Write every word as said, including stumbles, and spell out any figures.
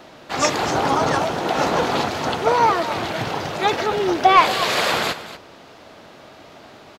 Look, they're coming back.